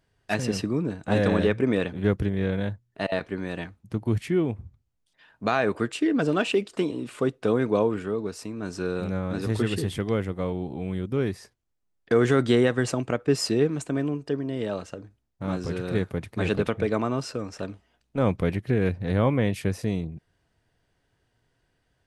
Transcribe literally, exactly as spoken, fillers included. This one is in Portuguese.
Essa é a Sim. segunda? Ah, então ali é É, a primeira. viu a primeira, né? É a primeira. Tu curtiu? Bah, eu curti, mas eu não achei que tem... foi tão igual o jogo assim, mas, ah, Não, mas eu você chegou, você curti. chegou a jogar o, o um e o dois? Eu joguei a versão pra P C, mas também não terminei ela, sabe? Ah, Mas, pode crer, ah, pode mas crer, já deu pode pra crer. pegar uma noção, sabe? Não, pode crer. É realmente, assim,